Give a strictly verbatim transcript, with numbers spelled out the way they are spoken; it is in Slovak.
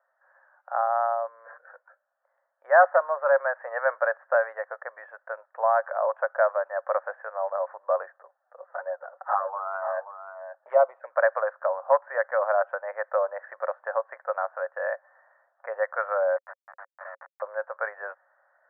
Um, ja samozrejme si neviem predstaviť ako keby, že ten tlak a očakávania profesionálneho futbalistu. To sa nedá. Ale, ale ja by som prepleskal hociakého hráča, nech je to, nech si proste hocikto na svete. Keď akože to mne to príde